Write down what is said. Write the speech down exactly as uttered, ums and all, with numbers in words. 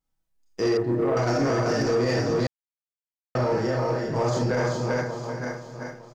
Eh, estoy trabajando, haciendo bien, todo bien. Ahora ya, ahora ya, vamos a hacer un gasto, un gasto, un gasto.